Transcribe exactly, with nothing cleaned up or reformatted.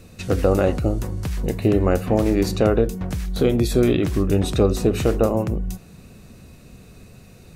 shutdown icon. Okay, my phone is started. So in this way you could install Safe Shutdown